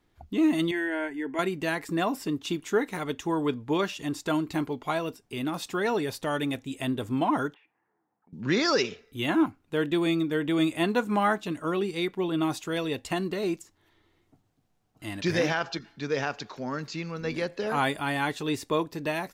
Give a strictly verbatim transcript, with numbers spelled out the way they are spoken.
Yeah, and your uh, your buddy Dax Nelson, Cheap Trick, have a tour with Bush and Stone Temple Pilots in Australia starting at the end of March. Really? Yeah, they're doing they're doing end of March and early April in Australia, ten dates. And do they have to do they have to quarantine when they get there? I, I actually spoke to Dax